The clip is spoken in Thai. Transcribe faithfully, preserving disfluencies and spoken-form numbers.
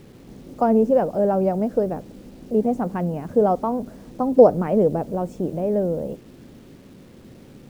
กรณีที่แบบเออเรายังไม่เคยแบบมีเพศสัมพันธ์เนี้ยคือเราต้องต้องตรวจไหมหรือแบบเราฉีดได้เลย